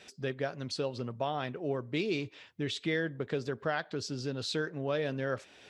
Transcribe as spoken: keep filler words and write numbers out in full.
they've gotten themselves in a bind, or B, they're scared because their practice is in a certain way and they're